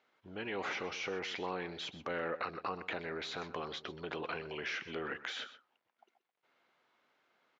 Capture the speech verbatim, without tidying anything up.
Many of Chaucer's lines bear an uncanny resemblance to Middle English lyrics.